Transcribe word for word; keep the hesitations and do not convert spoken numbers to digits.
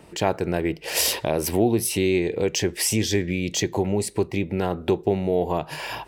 Чати навіть з вулиці, чи всі живі, чи комусь потрібна допомога.